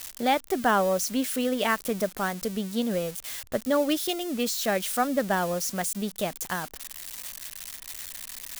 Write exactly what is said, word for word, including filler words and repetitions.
Let the bowels be freely acted upon to begin with, but no weakening discharge from the bowels must be kept up.